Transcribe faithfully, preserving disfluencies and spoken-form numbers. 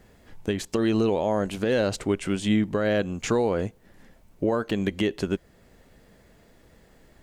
these three little orange vests, which was you, Brad, and Troy, working to get to the